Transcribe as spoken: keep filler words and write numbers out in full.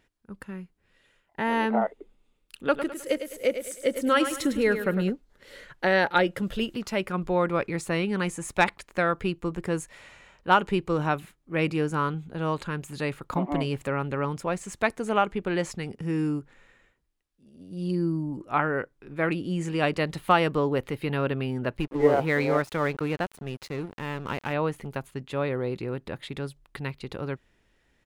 Okay. Um, look, it's it's it's it's nice to hear from you. Uh, I completely take on board what you're saying, and I suspect there are people, because a lot of people have radios on at all times of the day for company mm-hmm. if they're on their own. So I suspect there's a lot of people listening who you are very easily identifiable with, if you know what I mean, that people yeah, will hear yeah. your story and go, yeah, that's me too. Um, I, I always think that's the joy of radio. It actually does connect you to other